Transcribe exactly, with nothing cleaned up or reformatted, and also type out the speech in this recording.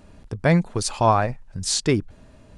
The bank was high and steep,